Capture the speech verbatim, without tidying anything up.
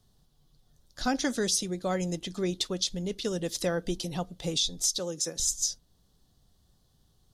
Controversy regarding the degree to which manipulative therapy can help a patient still exists.